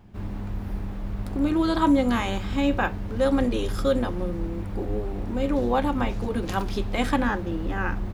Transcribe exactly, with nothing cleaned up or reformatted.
กูไม่รู้จะทำยังไงให้แบบเรื่องมันดีขึ้นอ่ะมึงกูไม่รู้ว่าทำไมกูถึงทำผิดได้ขนาดนี้อ่ะ